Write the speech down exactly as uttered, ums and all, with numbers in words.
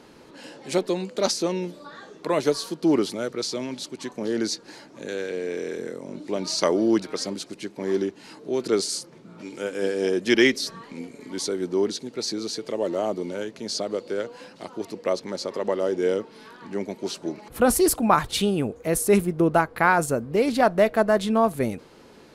Já estamos traçando projetos futuros, né? Precisamos discutir com eles é, um plano de saúde, precisamos discutir com ele outros é, direitos dos servidores que precisa ser trabalhado, né? E quem sabe até a curto prazo começar a trabalhar a ideia de um concurso público. Francisco Martinho é servidor da casa desde a década de noventa.